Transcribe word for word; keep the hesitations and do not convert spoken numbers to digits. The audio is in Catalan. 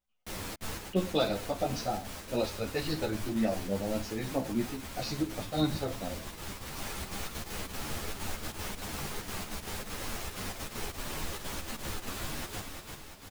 Tot plegat fa pensar que l'estratègia territorial del valencianisme polític ha sigut bastant encertada.